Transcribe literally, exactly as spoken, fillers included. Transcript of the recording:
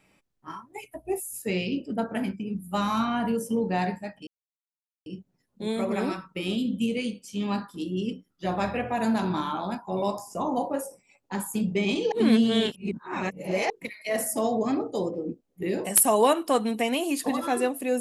Ai, tá perfeito. Dá pra gente ir em vários lugares aqui. Vou Uhum. programar bem direitinho aqui. Já vai preparando a mala, coloque só roupas assim, bem Uhum. limpas, é, é só o ano todo, viu? É só o ano todo, não tem nem risco de fazer um frio